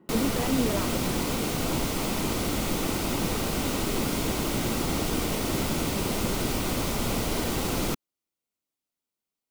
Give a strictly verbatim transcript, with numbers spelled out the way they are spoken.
ที่จะได้มีเวลา